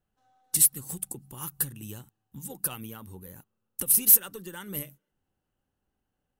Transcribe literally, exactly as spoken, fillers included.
जिसने खुद को पाक कर लिया वो कामयाब हो गया। तफसीर सिरातुल जनान में है